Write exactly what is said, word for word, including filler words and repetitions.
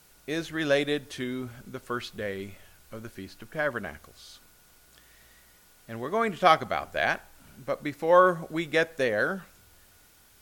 is related to the first day of the Feast of Tabernacles. And we're going to talk about that, but before we get there,